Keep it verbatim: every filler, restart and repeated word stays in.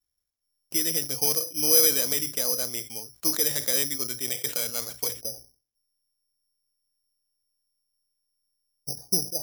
¿Quién es el mejor nueve de América ahora mismo? Tú que eres académico te tienes que saber la respuesta.